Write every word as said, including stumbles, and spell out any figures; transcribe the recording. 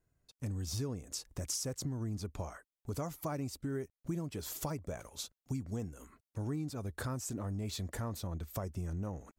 and resilience that sets Marines apart. With our fighting spirit, we don't just fight battles, we win them. Marines are the constant our nation counts on to fight the unknown.